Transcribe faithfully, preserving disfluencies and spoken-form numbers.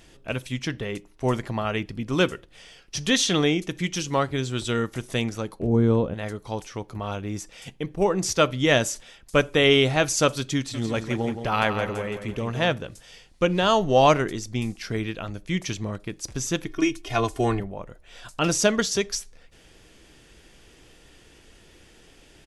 at a future date for the commodity to be delivered. Traditionally, the futures market is reserved for things like oil and agricultural commodities. Important stuff, yes, but they have substitutes and you likely won't die right away if you don't have them. But now water is being traded on the futures market, specifically California water. On December sixth,